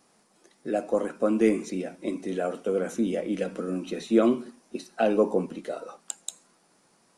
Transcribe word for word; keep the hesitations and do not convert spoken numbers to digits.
La correspondencia entre la ortografía y la pronunciación es algo complicado.